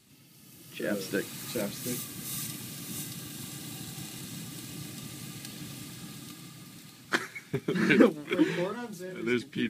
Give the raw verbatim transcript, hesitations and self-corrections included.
Chapstick. Uh, chapstick. There's Pete.